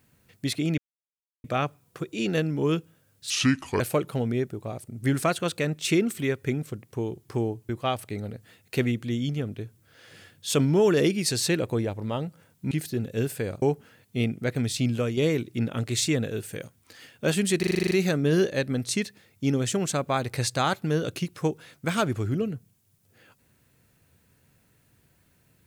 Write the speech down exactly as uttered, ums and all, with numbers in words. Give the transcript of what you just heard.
Vi skal egentlig bare på en eller anden måde sikre, at folk kommer mere i biografen. Vi vil faktisk også gerne tjene flere penge for, på, på biografgængerne. Kan vi blive enige om det? Så målet er ikke i sig selv at gå i abonnement, men skifte en adfærd på en, hvad kan man sige, en loyal, en engagerende adfærd. Og jeg synes, at det er det her med, at man tit i innovationsarbejde kan starte med at kigge på, hvad har vi på hylderne?